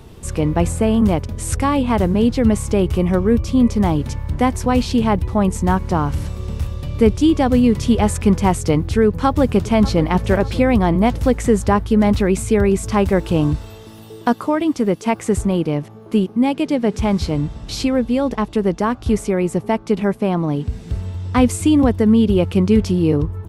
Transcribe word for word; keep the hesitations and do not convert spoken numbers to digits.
by saying that Sky had a major mistake in her routine tonight, that's why she had points knocked off. The D W T S contestant drew public attention after appearing on Netflix's documentary series Tiger King. According to the Texas native, the negative attention she revealed after the docuseries affected her family. "I've seen what the media can do to you.